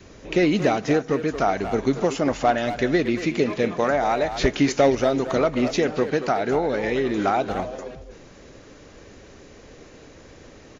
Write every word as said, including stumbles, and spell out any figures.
che i dati del proprietario, per cui possono fare anche verifiche in tempo reale se chi sta usando quella bici è il proprietario o è il ladro.